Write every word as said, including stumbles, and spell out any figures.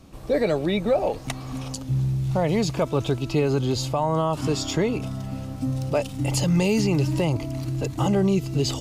they're gonna regrow. All right, here's a couple of turkey tails that are just falling off this tree. But it's amazing to think that underneath this